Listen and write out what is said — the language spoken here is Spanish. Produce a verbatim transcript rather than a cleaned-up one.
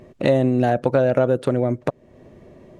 en la época de rap de Twenty One